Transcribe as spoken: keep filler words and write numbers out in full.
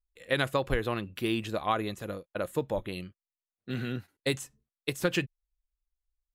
N F L players don't engage the audience at a at a football game. Mm-hmm. It's it's such a